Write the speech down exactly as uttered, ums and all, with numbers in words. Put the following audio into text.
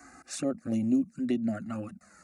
Certainly Newton did not know it.